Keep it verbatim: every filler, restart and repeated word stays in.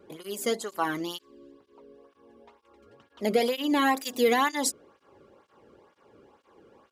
Luiza Giovanni. Në Galerinë e Artit Tiranës